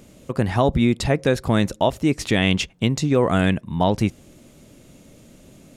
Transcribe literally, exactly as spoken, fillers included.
It can help you take those coins off the exchange into your own multi